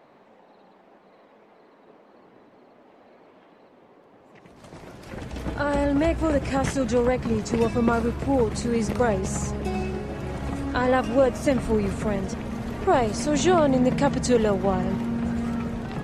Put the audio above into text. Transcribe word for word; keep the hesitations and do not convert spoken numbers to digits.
I'll make for the castle directly to offer my report to His Grace. I'll have word sent for you, friend. Pray, sojourn in the capital a while.